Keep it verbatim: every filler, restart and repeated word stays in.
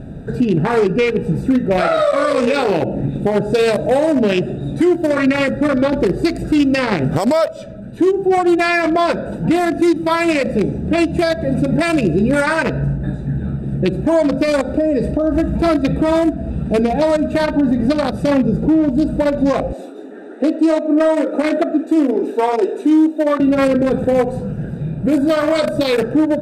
thirteen Harley-Davidson Street Glide Pearl Yellow for sale only. two forty-nine per month or sixteen nine. How much? two forty-nine a month. Guaranteed financing. Paycheck and some pennies and you're on it. It's pearl metallic paint. It's perfect. Tons of chrome. And the L A Choppers exhaust sounds as cool as this bike looks. Hit the open road and crank up the tunes for only two forty-nine a month, folks. Visit our website, approval